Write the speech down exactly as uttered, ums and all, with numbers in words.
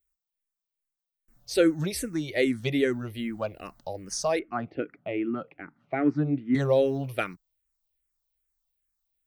So recently a video review went up on the site. I took a look at thousand-year-old vampires.